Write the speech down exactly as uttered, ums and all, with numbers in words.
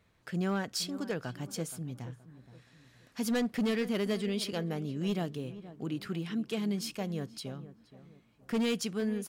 그녀와 친구들과 같이 했습니다. 하지만 그녀를 데려다주는 시간만이 유일하게 우리 둘이 함께하는 시간이었죠. 그녀의 집은